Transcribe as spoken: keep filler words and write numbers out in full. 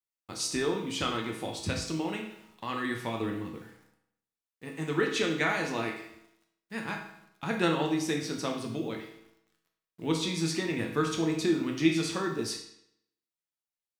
Not steal, you shall not give false testimony, honor your father and mother. And, and the rich young guy is like, man, I, I've done all these things since I was a boy. What's Jesus getting at? Verse twenty-two, when Jesus heard this,